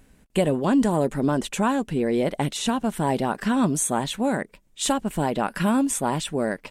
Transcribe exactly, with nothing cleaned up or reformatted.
Get a one dollar per month trial period at shopify.com slash work. Shopify.com slash work.